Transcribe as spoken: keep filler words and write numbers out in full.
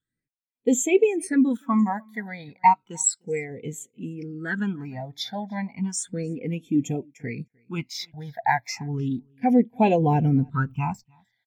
The Sabian symbol for Mercury at this square is eleven Leo, children in a swing in a huge oak tree, which we've actually covered quite a lot on the podcast.